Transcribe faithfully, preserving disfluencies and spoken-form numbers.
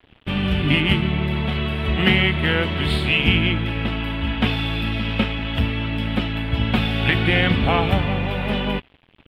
Make up the sea. Let them part.